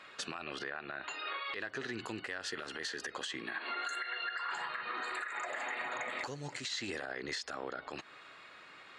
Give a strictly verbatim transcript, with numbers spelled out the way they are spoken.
Las manos de Ana en aquel rincón que hace las veces de cocina. Cómo quisiera en esta hora